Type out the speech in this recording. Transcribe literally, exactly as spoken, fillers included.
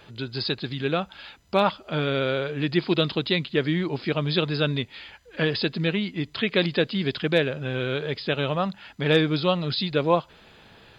de, de cette ville-là par euh, les défauts d'entretien qu'il y avait eu au fur et à mesure des années. Euh, cette mairie est très qualitative et très belle euh, extérieurement, mais elle avait besoin aussi d'avoir